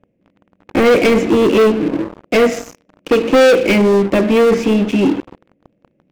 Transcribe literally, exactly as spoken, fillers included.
I S E A S K K and W C G.